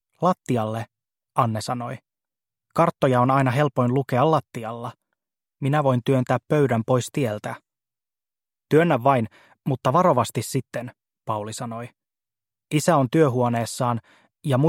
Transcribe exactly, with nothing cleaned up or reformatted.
Lattialle, Anne sanoi. Karttoja on aina helpoin lukea lattialla. Minä voin työntää pöydän pois tieltä. Työnnä vain, mutta varovasti sitten, Pauli sanoi. Isä on työhuoneessaan ja